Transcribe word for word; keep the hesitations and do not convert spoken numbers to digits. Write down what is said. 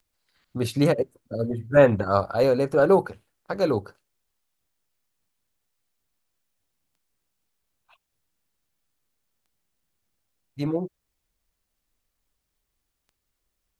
مش ليها اسم، أو مش براند، اه ايوه، اللي هي بتبقى لوكال، حاجه لوكال. دي ممكن.